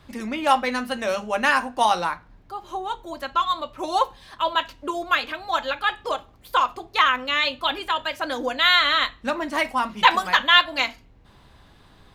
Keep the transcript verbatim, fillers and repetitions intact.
ถึงไม่ยอมไปนำเสนอหัวหน้าเขาก่อนล่ะก็เพราะว่ากูจะต้องเอามาพิสูจน์เอามาดูใหม่ทั้งหมดแล้วก็ตรวจสอบทุกอย่างไงก่อนที่จะเอาไปเสนอหัวหน้าแล้วมันใช่ความผิดแต่มึงตัดหน้ากูไง